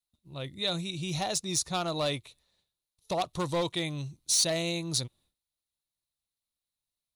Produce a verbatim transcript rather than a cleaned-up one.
Like, you know, he, he has these kind of like thought-provoking sayings and